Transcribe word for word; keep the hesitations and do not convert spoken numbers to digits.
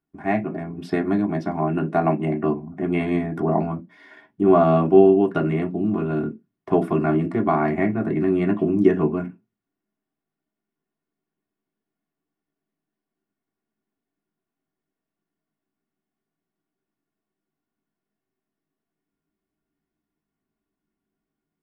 Hát rồi em xem mấy cái mạng xã hội nên người ta lồng nhạc đồ, em nghe thụ động thôi. Nhưng mà vô vô tình thì em cũng, gọi là, thuộc phần nào những cái bài hát đó tại vì nó nghe nó cũng dễ thuộc á.